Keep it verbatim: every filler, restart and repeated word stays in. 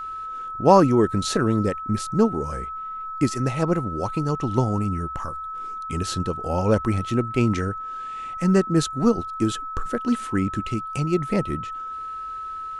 while you are considering that Miss Milroy is in the habit of walking out alone in your park, innocent of all apprehension of danger, and that Miss Gwilt is perfectly free to take any advantage